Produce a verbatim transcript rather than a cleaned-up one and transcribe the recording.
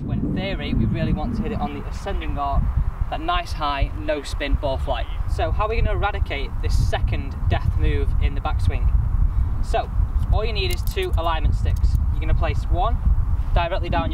But in theory, we really want to hit it on the ascending arc, that nice high, no spin ball flight. So how are we going to eradicate this second death move in the backswing? So all you need is two alignment sticks. You're going to place one directly down your